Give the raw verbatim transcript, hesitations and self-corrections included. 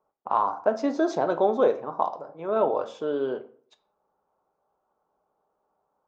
啊，但其实之前的工作也挺好的，因为我是